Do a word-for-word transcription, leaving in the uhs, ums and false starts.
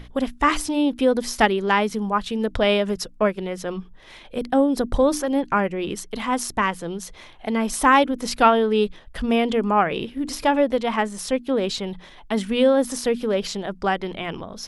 What a fascinating field of study lies in watching the play of its organism. It owns a pulse and an arteries, it has spasms, and I side with the scholarly Commander Maury, who discovered that it has a circulation as real as the circulation of blood in animals.